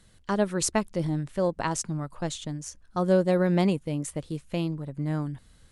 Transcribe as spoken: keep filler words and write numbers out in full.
Out of respect to him, Philip asked no more questions, although there were many things that he fain would have known.